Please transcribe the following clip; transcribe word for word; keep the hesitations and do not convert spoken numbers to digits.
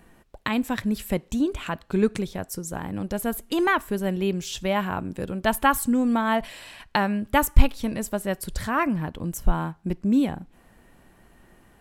einfach nicht verdient hat, glücklicher zu sein und dass er es immer für sein Leben schwer haben wird und dass das nun mal ähm, das Päckchen ist, was er zu tragen hat, und zwar mit mir.